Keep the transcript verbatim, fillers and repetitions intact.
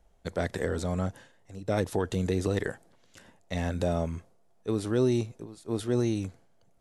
went back to Arizona, and he died fourteen days later. And um, it was really, it was, it was really